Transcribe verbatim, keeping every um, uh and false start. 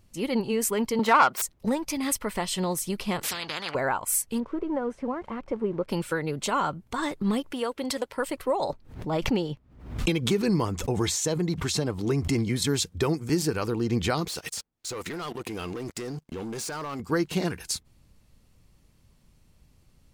you didn't use LinkedIn Jobs. LinkedIn has professionals you can't find anywhere else, including those who aren't actively looking for a new job, but might be open to the perfect role, like me. In a given month, over seventy percent of LinkedIn users don't visit other leading job sites. So if you're not looking on LinkedIn, you'll miss out on great candidates